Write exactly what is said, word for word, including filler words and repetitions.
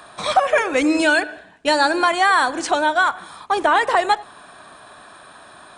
헐, 웬열? 야, 나는 말이야, 우리 전하가 아니 날 닮았